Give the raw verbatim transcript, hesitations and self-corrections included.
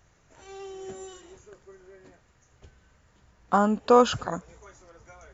антошка